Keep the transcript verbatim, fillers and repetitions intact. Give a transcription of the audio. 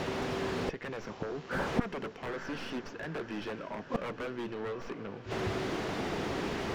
Taken as a whole, what do the policy shifts and the vision of urban renewal signal?